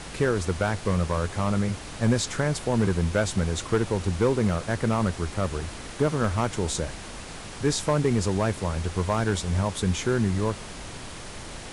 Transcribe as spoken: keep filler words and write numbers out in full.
Care is the backbone of our economy, and this transformative investment is critical to building our economic recovery, Governor Hochul said. This funding is a lifeline to providers and helps ensure New York